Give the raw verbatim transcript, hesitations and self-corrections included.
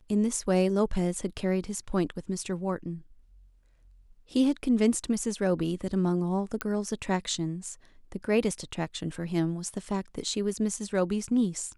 In this way Lopez had carried his point with Mister Wharton. He had convinced Missus Roby that among all the girl's attractions, the greatest attraction for him was the fact that she was Missus Roby's niece.